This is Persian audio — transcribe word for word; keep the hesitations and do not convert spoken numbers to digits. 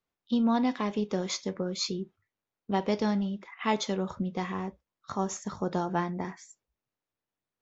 ایمان قوی داشته باشید و بدانید هرچه رخ می‌دهد خواست خداوند است.